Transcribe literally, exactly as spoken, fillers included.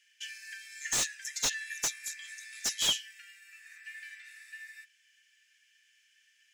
Sevdikçe etrafına aydınlatır.